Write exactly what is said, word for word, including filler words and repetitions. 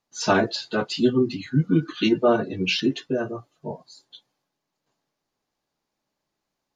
Zeit datieren die Hügelgräber im Schildberger Forst.